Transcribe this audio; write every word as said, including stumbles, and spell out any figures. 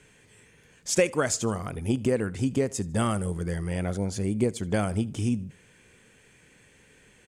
steak restaurant, and he get her, he gets it done over there, man. I was gonna say he gets her done. He he